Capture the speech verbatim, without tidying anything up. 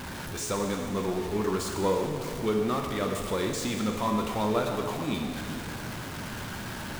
This elegant little odorous globe would not be out of place even upon the toilette of a queen.